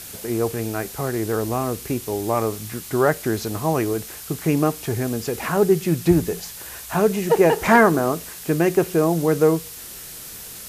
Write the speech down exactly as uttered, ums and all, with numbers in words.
The opening night party, there are a lot of people, a lot of directors in Hollywood who came up to him and said, how did you do this? How did you get Paramount to make a film where the